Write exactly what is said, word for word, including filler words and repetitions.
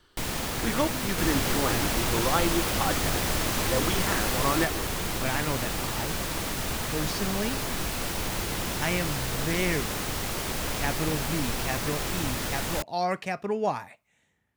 We hope you've been enjoying the variety of podcasts that we have on our network. But I know that I, personally, I am very capital V, capital E, capital R, capital Y